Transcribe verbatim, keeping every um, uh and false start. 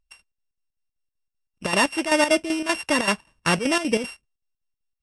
ガラスが割れていますから危ないです。